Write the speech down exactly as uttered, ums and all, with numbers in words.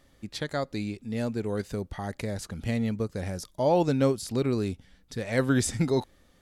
Check out the Nailed It Ortho podcast companion book that has all the notes literally to every single